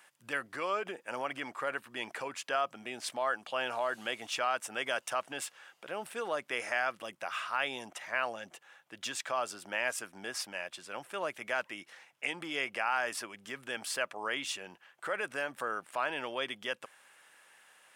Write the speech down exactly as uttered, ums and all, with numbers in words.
they're good, and I want to give them credit for being coached up and being smart and playing hard and making shots, and they got toughness, but I don't feel like they have like the high-end talent that just causes massive mismatches. I don't feel like they got the N B A guys that would give them separation. Credit them for finding a way to get the